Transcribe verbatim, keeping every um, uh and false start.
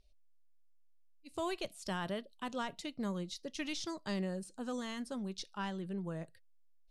Before we get started, I'd like to acknowledge the traditional owners of the lands on which I live and work,